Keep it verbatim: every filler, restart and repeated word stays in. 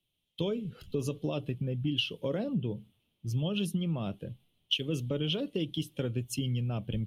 Той, хто заплатить найбільшу оренду, зможе знімати. Чи ви збережете якісь традиційні напрямки